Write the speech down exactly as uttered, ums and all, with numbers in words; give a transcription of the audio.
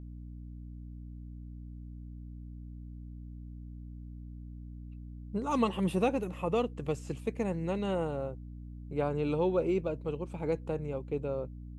لا، ما انا مش لدرجة ان حضرت، بس الفكرة ان انا يعني اللي هو ايه، بقت مشغول في حاجات تانية وكده.